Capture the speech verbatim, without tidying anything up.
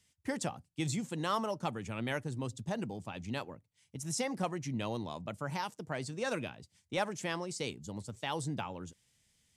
Pure Talk gives you phenomenal coverage on America's most dependable five G network. It's the same coverage you know and love, but for half the price of the other guys. The average family saves almost one thousand dollars